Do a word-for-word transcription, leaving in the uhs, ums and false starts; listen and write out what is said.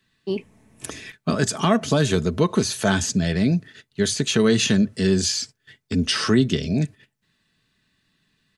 Well, it's our pleasure. The book was fascinating. Your situation is intriguing.